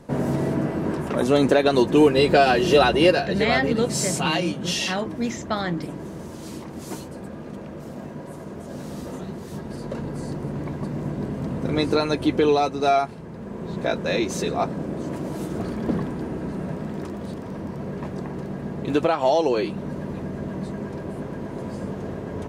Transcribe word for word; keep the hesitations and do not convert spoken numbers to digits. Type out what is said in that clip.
Mais uma entrega noturna aí com a geladeira. A geladeira Inside. Estamos entrando aqui pelo lado da... acho que é a dez, sei lá. Indo pra Holloway.